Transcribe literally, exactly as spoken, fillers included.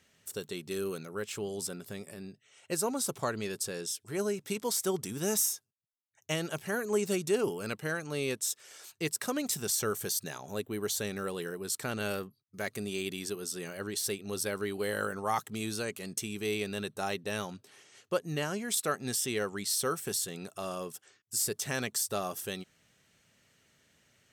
that they do and the rituals and the thing. And it's almost a part of me that says, really, people still do this? And apparently they do. And apparently it's it's coming to the surface now. Like we were saying earlier, it was kind of back in the eighties. It was, you know, every Satan was everywhere and rock music and T V, and then it died down. But now you're starting to see a resurfacing of the satanic stuff and